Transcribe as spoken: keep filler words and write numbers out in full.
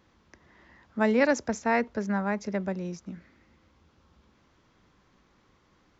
валера спасает познавателя болезни